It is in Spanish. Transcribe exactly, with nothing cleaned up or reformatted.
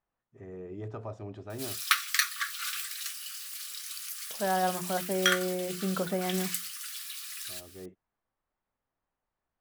Eh, ¿y esto fue hace muchos años? Fue a lo mejor hace cinco o seis años. Ah, ok.